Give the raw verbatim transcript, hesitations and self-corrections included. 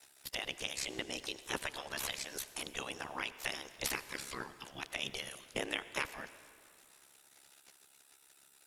dedication to making ethical decisions and doing the right thing is at the heart of what they do. In their effort